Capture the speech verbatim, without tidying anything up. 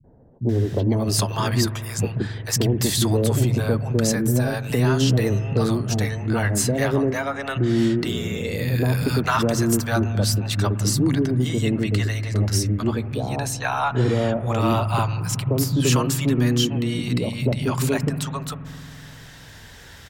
Im Sommer habe ich so gelesen, es gibt so und so viele unbesetzte Lehrstellen, also Stellen als Lehrer und Lehrerinnen, die äh, nachbesetzt werden müssen. Ich glaube, das wurde dann eh irgendwie geregelt und das sieht man auch irgendwie jedes Jahr. Oder ähm, es gibt schon viele Menschen, die, die, die auch vielleicht den Zugang zu